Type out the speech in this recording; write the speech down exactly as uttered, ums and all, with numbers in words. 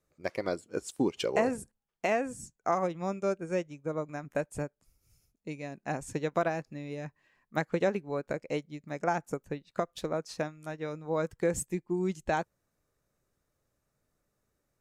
Nekem ez, ez furcsa volt. Ez, ez, ahogy mondod, az egyik dolog nem tetszett. Igen, ez, hogy a barátnője, meg hogy alig voltak együtt, meg látszott, hogy kapcsolat sem nagyon volt köztük úgy, tehát